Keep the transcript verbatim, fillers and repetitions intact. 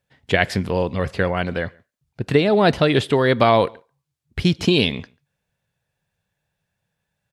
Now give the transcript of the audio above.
Jacksonville, North Carolina there. But today I want to tell you a story about PTing.